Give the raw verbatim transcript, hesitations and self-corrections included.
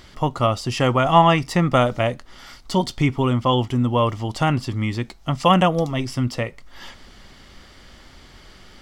podcast, a show where I, Tim Birkbeck, talk to people involved in the world of alternative music and find out what makes them tick.